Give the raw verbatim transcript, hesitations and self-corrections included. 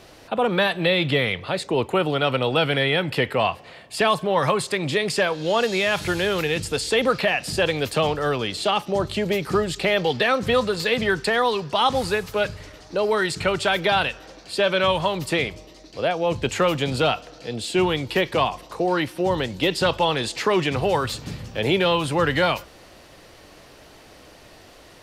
How about a matinee game? High school equivalent of an eleven a m kickoff. Southmore hosting Jenks at one in the afternoon, and it's the SaberCats setting the tone early. Sophomore Q B Cruz Campbell downfield to Xavier Terrell, who bobbles it, but no worries, coach, I got it. seven oh home team. Well, that woke the Trojans up. Ensuing kickoff, Corey Foreman gets up on his Trojan horse, and he knows where to go.